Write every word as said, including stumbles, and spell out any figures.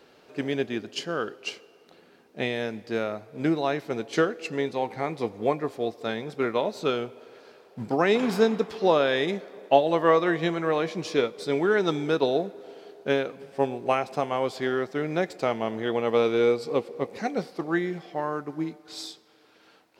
community of the church. And uh, new life in the church means all kinds of wonderful things, but it also brings into play all of our other human relationships. And we're in the middle, uh, from last time I was here through next time I'm here, whenever that is, of, of kind of three hard weeks.